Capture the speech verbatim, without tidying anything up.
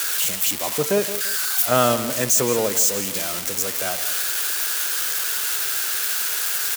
can't keep up with it. Um, and so it'll like slow you down and things like that.